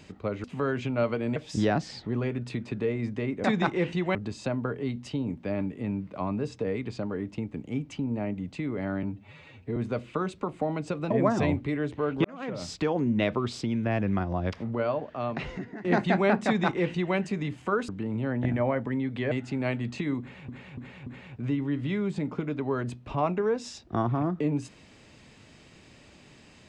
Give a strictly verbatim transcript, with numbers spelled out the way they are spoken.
The pleasure version of it, and ifs yes related to today's date to the if you went December eighteenth, and in on this day, December eighteenth in eighteen ninety-two, Aaron, it was the first performance of the oh, in wow. Saint Petersburg, you Russia. know, I've still never seen that in my life. Well, um, if you went to the if you went to the first being here, and you know I bring you gifts, eighteen ninety-two, the reviews included the words ponderous, uh huh, in